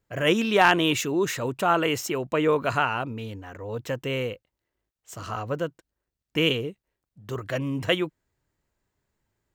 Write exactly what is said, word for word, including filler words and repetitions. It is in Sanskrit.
रैल्यानेषु शौचालयस्य उपयोगः मे न रोचते, सः अवदत्, ते दुर्गन्धयुक्ताः।